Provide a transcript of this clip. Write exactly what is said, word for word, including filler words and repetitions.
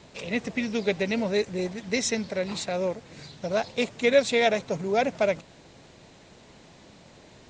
En este espíritu que tenemos de, de, de descentralizador, ¿verdad?, es querer llegar a estos lugares para que